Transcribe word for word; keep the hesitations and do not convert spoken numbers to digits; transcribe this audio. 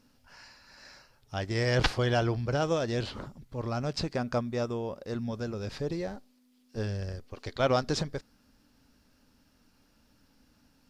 Ayer fue el alumbrado, ayer por la noche que han cambiado el modelo de feria, eh, porque claro, antes empezó